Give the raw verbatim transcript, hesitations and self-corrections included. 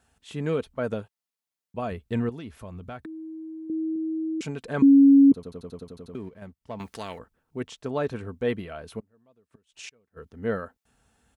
She knew it by the by in relief on the back M and plum flower, which delighted her baby eyes when her mother first showed her the mirror.